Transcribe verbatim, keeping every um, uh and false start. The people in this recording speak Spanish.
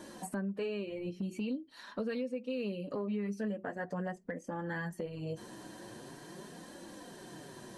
Bastante difícil. O sea, yo sé que obvio esto le pasa a todas las personas, eh,